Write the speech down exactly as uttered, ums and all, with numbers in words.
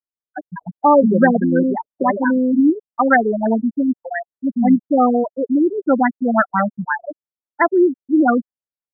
Oh, ready, seconding, already, and I wasn't paying for it. Mm-hmm. And so it made me go back to our archive every, you know,